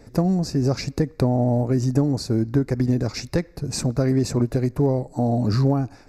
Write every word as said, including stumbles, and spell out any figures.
Tant ces architectes en résidence, deux cabinets d'architectes, sont arrivés sur le territoire en juin